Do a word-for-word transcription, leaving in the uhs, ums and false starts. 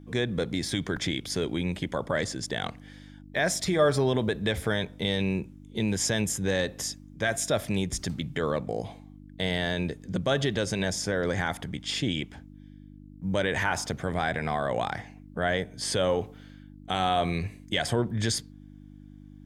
good, but be super cheap so that we can keep our prices down. S T R is a little bit different in in the sense that that stuff needs to be durable. And the budget doesn't necessarily have to be cheap, but it has to provide an R O I, right? So, um, yeah, so we're just